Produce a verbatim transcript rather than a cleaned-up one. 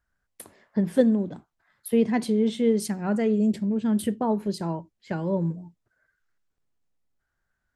很愤怒的，所以他其实是想要在一定程度上去报复小小恶魔。